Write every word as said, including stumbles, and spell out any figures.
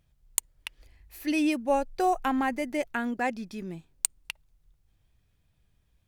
Fli yibɔ to amadede aŋgbaɖiɖi me.